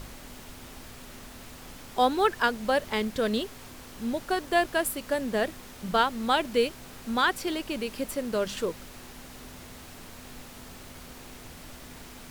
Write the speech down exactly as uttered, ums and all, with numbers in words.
অমর আকবর Antony Muqaddar কা সিকন্দর বা মর্দে মা ছেলেকে দেখেছেন দর্শক